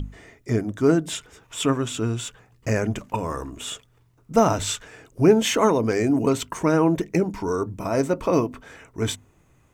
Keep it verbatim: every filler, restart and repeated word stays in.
in goods, services, and arms. Thus, when Charlemagne was crowned emperor by the Pope,